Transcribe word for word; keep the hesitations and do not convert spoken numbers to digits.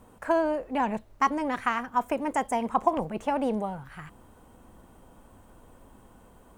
คือเดี๋ยวแป๊บนึงนะคะออฟฟิศมันจะเจ๊งเพราะพวกหนูไปเที่ยวดีมเวิร์ค่ะ